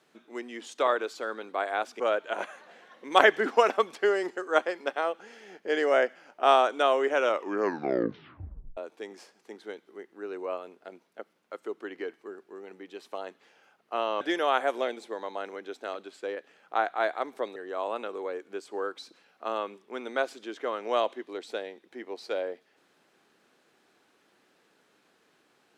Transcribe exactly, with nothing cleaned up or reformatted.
when you start a sermon by asking, but uh, might be what I'm doing right now. Anyway, uh, no, we had a we had uh, things things went, went really well, and I'm, I feel pretty good. We're we're going to be just fine. Um, I do know I have learned this where my mind went just now. I'll just say it. I, I I'm from there, y'all. I know the way this works. Um, when the message is going well, people are saying people say.